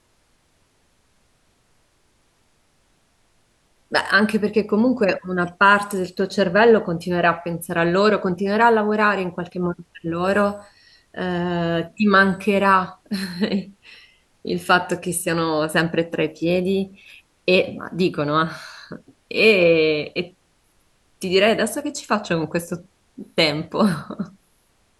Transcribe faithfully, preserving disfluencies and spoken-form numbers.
Beh, anche perché comunque una parte del tuo cervello continuerà a pensare a loro, continuerà a lavorare in qualche modo per loro, eh, ti mancherà il fatto che siano sempre tra i piedi e, ma dicono, eh, e, e ti direi adesso che ci faccio con questo tempo?